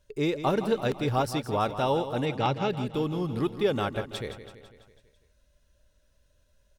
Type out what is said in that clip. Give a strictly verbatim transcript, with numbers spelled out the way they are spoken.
એ અર્ધ ઐતિહાસિક વાર્તાઓ અને ગાથાગીતોનું નૃત્ય નાટક છે.